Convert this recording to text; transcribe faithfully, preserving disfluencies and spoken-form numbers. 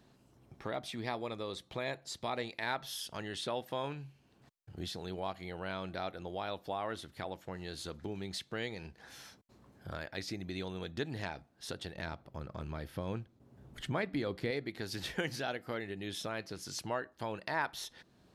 Perhaps you have one of those plant spotting apps on your cell phone. Recently walking around out in the wildflowers of California's uh, booming spring, and uh, I seem to be the only one who didn't have such an app on, on my phone, which might be okay because it turns out, according to new science, that the smartphone apps